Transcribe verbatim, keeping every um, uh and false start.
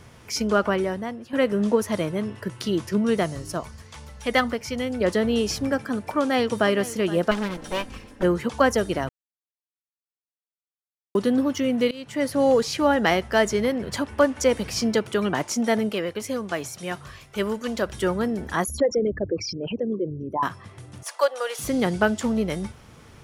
백신과 관련한 혈액 응고 사례는 극히 드물다면서 해당 백신은 여전히 심각한 코로나십구 바이러스를 예방하는 데 매우 효과적이라고 모든 호주인들이 최소 시월 말까지는 첫 번째 백신 접종을 마친다는 계획을 세운 바 있으며 대부분 접종은 아스트라제네카 백신에 해당됩니다. 스콧 모리슨 연방 총리는